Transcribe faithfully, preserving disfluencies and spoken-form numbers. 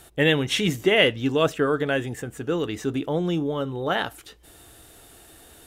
And then when she's dead, you lost your organizing sensibility. So the only one left